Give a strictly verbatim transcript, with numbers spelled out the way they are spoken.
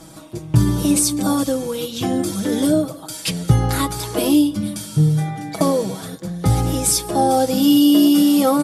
It's for the way you look at me. Oh, it's for the